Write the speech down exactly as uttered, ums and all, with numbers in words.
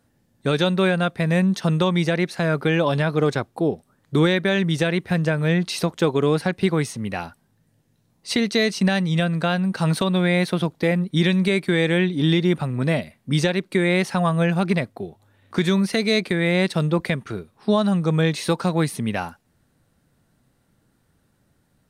여전도연합회는 전도 미자립 사역을 언약으로 잡고 노예별 미자립 현장을 지속적으로 살피고 있습니다. 실제 지난 이 년간 강서노회에 소속된 칠십 개 교회를 일일이 방문해 미자립 교회의 상황을 확인했고 그중 세 개 교회의 전도 캠프, 후원 헌금을 지속하고 있습니다.